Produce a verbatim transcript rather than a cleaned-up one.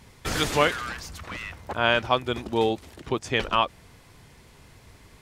to the smoke, and Hungden will put him out